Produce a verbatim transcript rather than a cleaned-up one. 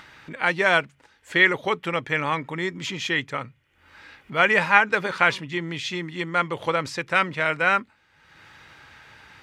اگر فعل خودتون رو پنهان کنید میشین شیطان. ولی هر دفعه خشمگین میشی میگی من به خودم ستم کردم،